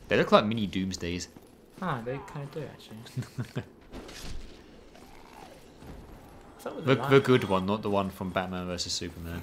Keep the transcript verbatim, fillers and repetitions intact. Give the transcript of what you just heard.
They look like mini Doomsdays. Ah, they kind of do actually. the, the good one, not the one from Batman versus Superman.